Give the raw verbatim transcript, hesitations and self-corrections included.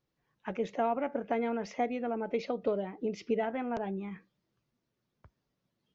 Aquesta obra pertany a una sèrie de la mateixa autora, inspirada en l'aranya.